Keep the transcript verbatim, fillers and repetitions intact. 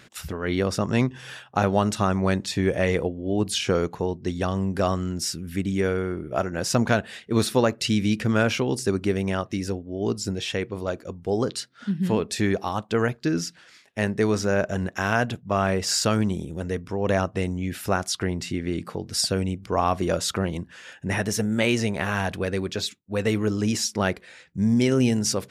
three or something, I one time went to a awards show called the Young Guns Video, I don't know, some kind of, it was for like T V commercials. They were giving out these awards in the shape of like a bullet mm-hmm. for to art directors. And there was a an ad by Sony when they brought out their new flat screen T V called the Sony Bravia screen. And they had this amazing ad where they would just, where they released like millions of